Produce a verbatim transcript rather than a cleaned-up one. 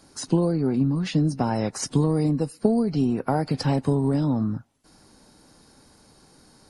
Explore your emotions by exploring the four D archetypal realm.